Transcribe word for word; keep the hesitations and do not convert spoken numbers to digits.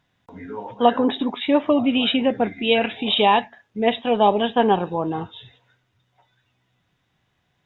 La construcció fou dirigida per Pierre Figeac, mestre d'obres de Narbona.